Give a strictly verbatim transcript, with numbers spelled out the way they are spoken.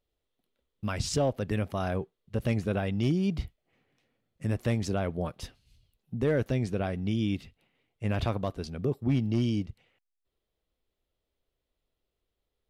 myself identify the things that I need and the things that I want. There are things that I need, and I talk about this in the book. We need